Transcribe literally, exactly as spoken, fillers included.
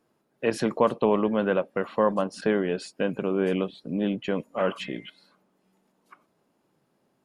Es el cuarto volumen de la "Performance Series" dentro de los Neil Young Archives.